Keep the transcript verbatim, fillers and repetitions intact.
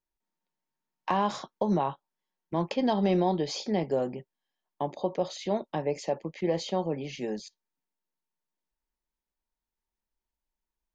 Har Homa manque énormément de synagogues, en proportion avec sa population religieuse.